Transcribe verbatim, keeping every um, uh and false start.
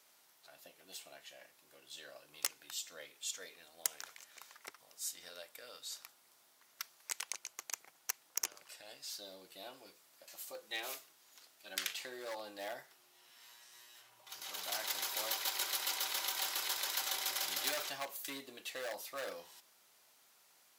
I think in this one actually I can go to zero. It means it would be straight, straight in a line. Well, let's see how that goes. Okay, so again, we've got the foot down, got a material in there. Go back and forth. You do have to help feed the material through.